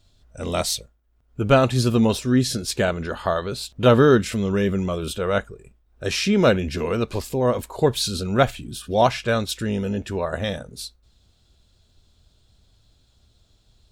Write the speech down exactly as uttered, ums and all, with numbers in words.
and lesser. The bounties of the most recent scavenger harvest diverged from the Raven Mothers directly, as she might enjoy the plethora of corpses and refuse washed downstream and into our hands.